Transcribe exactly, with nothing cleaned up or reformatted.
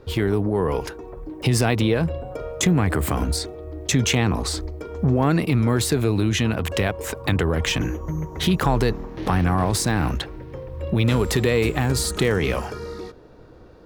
hear the world. His idea? Two microphones, two channels, one immersive illusion of depth and direction. He called it binaural sound. We know it today as stereo.